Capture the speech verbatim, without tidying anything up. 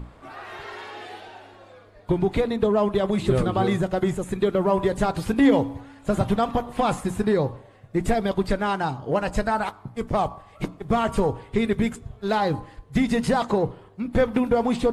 Kumbukeni ndo round ya mwisho, tunamaliza kabisa, si ndio? Ndo round ya tatu, si ndio? Sasa tunampa fast, si ndio? Ni time ya kuchanana, wanachanana hip hop, battle, hii ni big live. D J Jacko, mpe mdundo wa mwisho.